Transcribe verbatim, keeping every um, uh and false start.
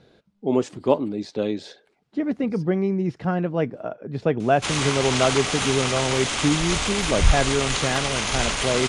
almost forgotten these days. Do you ever think of bringing these kind of like uh, just like lessons and little nuggets that you learned on the way to YouTube, like have your own channel and kind of play